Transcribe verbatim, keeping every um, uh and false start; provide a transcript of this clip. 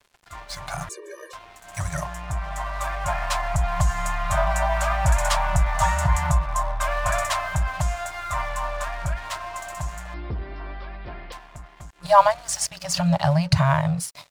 some concept image. Here we go. Y'all, my news this week is from the L A Times.